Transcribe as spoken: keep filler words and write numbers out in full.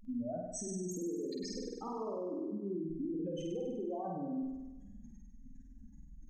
Yeah. So you say, oh, because you look at the army,